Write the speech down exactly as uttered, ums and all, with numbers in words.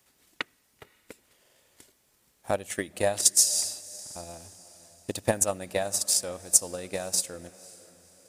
How to treat guests. Uh, it depends on the guest, so if it's a lay guest or a